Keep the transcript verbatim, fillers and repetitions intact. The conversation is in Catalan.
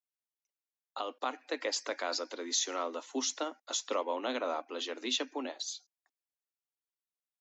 Al parc d'aquesta casa tradicional de fusta es troba un agradable jardí japonès.